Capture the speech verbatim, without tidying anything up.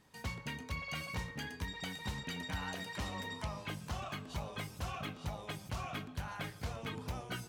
Gotta go home, home, home, home. Gotta go home,